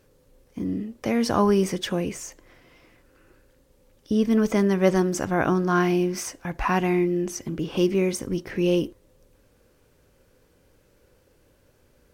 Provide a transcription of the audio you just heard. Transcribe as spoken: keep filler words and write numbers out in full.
And there's always a choice. Even within the rhythms of our own lives, our patterns and behaviors that we create,